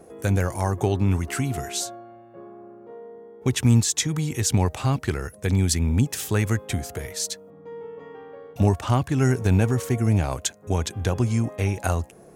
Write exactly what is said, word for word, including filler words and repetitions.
than there are golden retrievers, which means Tubi is more popular than using meat-flavored toothpaste. More popular than never figuring out what W A L